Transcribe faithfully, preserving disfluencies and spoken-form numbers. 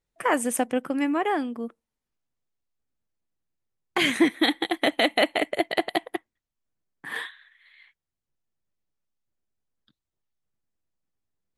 Casa só pra comer morango.